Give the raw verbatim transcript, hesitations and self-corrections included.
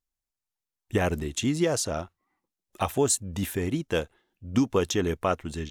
Iar decizia sa a fost diferită după cele patruzeci